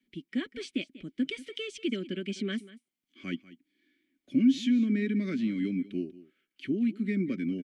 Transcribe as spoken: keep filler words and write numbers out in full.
ピックアップしてポッドキャスト形式でお届けします。はい。今週のメールマガジンを読むと、教育現場での